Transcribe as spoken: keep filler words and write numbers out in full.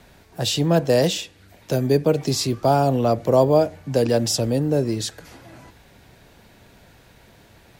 Així mateix, també participà en la prova de llançament de disc.